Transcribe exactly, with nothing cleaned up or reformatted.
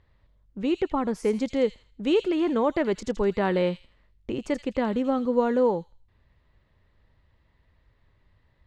வீட்டு பாடம் செஞ்சுட்டு வீட்லயே நோட்டை வச்சுட்டு போயிட்டாளே, டீச்சர் கிட்ட அடி வாங்குவாளோ?